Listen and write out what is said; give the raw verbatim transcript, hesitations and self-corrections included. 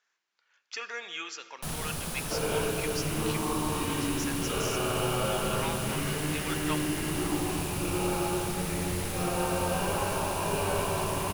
Children use a controller to make small cubes in keyboard using sensors. Move the round one to tabletop.